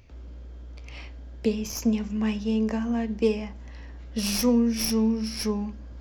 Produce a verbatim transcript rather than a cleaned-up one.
песня в моей голове жу жу жу